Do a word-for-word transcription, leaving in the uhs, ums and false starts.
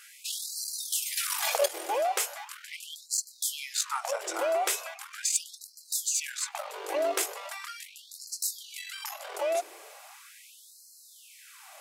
It's not that time. Serious about it.